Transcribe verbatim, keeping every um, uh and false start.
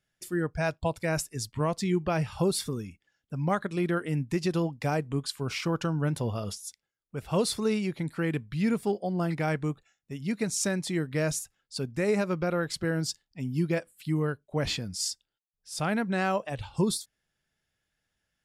For Your Pet podcast is brought to you by Hostfully, the market leader in digital guidebooks for short-term rental hosts. With Hostfully, you can create a beautiful online guidebook that you can send to your guests so they have a better experience and you get fewer questions. Sign up now at Host.